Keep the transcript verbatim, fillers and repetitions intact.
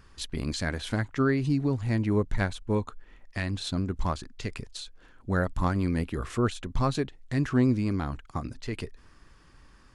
This being satisfactory, he will hand you a passbook and some deposit tickets, whereupon you make your first deposit, entering the amount on the ticket.